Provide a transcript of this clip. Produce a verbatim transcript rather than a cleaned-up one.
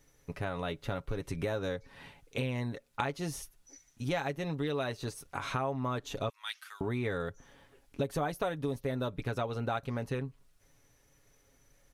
and kind of like trying to put it together. And I just, yeah, I didn't realize just how much of my career, like, so I started doing stand-up because I was undocumented.